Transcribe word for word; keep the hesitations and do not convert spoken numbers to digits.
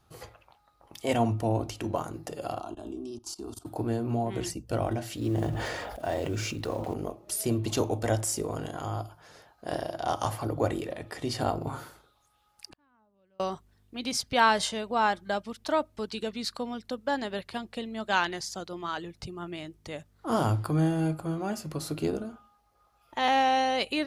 era un po' titubante a- all'inizio su come Mm. muoversi, però alla fine eh, è riuscito con una semplice operazione a, eh, a- a farlo guarire, ecco, diciamo. Cavolo, mi dispiace, guarda, purtroppo ti capisco molto bene perché anche il mio cane è stato male ultimamente. Ah, come, come mai, se posso chiedere? Eh, in